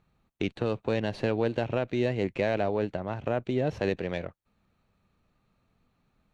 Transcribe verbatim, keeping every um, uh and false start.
Y todos pueden hacer vueltas rápidas y el que haga la vuelta más rápida sale primero.